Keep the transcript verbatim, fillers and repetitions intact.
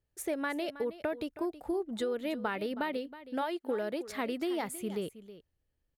ସେମାନେ ଓଟଟିକୁ ଖୁବ୍ ଜୋରରେ ବାଡ଼େଇ ବାଡ଼େଇ ନଈ କୂଳରେ ଛାଡ଼ି ଦେଇ ଆସିଲେ।